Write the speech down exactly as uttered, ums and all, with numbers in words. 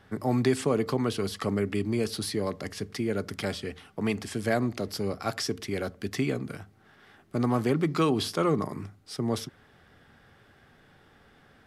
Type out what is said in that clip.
Om det förekommer så, så kommer det bli mer socialt accepterat och kanske, om inte förväntat, så accepterat beteende. Men om man väl blir ghostad av någon så måste